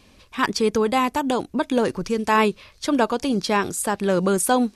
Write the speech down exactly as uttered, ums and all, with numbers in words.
hạn chế tối đa tác động bất lợi của thiên tai, trong đó có tình trạng sạt lở bờ sông,